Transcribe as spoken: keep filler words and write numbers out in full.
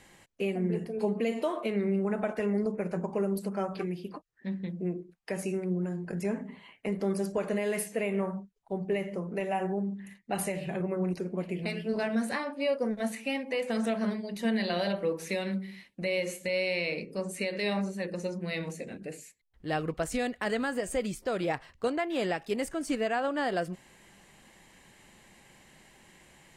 en completo. completo en ninguna parte del mundo, pero tampoco lo hemos tocado aquí en México, uh-huh. casi ninguna canción. Entonces, poder tener el estreno completo del álbum va a ser algo muy bonito de compartir. En un lugar más amplio, con más gente. Estamos trabajando mucho en el lado de la producción de este concierto y vamos a hacer cosas muy emocionantes. La agrupación, además de hacer historia, con Daniela, quien es considerada una de las